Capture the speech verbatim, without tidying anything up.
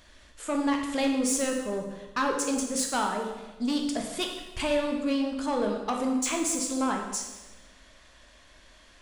From that flaming circle, out into the sky, leaped a thick pale green column of intensest light.